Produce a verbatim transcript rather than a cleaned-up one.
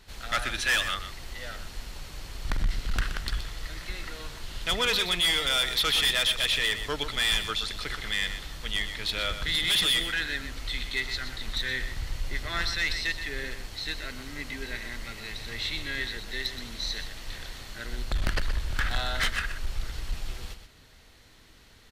Uh, Out through the tail, huh? Yeah. Okay, go. Now, what is it when you uh, associate actually a verbal command versus a clicker command? When you, because uh, you need to order them to get something. So, if I say sit to her, sit, I normally do with a hand like this. So she knows that this means sit at all times. Uh,